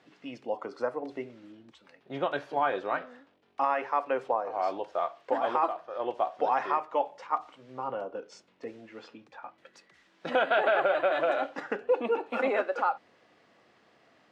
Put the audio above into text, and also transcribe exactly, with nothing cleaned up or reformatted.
these blockers because everyone's being mean to me. You got no flyers, right? I have no flyers. Oh, I love that. But I, I love have, that. For, I love that. For but I have year. got tapped mana that's dangerously tapped. Via the top.